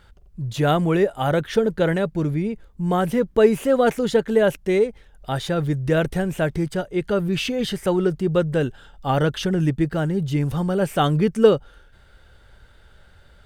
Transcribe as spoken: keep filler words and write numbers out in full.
ज्यामुळे आरक्षण करण्यापूर्वी माझे पैसे वाचू शकले असते अशा विद्यार्थ्यांसाठीच्या एका विशेष सवलतीबद्दल आरक्षण लिपिकाने जेव्हा मला सांगितलं,